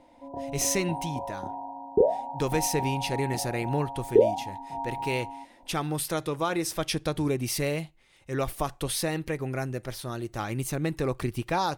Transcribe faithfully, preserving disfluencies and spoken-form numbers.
e sentita dovesse vincere, io ne sarei molto felice, perché ci ha mostrato varie sfaccettature di sé e lo ha fatto sempre con grande personalità. Inizialmente l'ho criticato